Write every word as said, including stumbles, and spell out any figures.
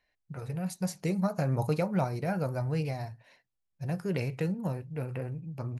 rồi thì nó nó sẽ tiến hóa thành một cái giống loài gì đó gần gần với gà, và nó cứ đẻ trứng rồi, rồi, rồi và